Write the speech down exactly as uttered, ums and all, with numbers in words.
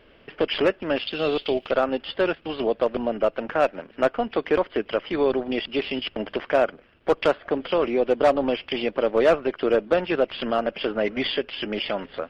dwudziestotrzyletni mężczyzna został ukarany czterystudzłotowym mandatem karnym. Na konto kierowcy trafiło również dziesięć punktów karnych. Podczas kontroli odebrano mężczyźnie prawo jazdy, które będzie zatrzymane przez najbliższe trzy miesiące.